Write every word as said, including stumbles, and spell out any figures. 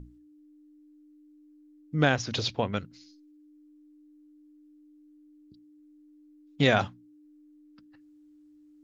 Massive disappointment. Yeah.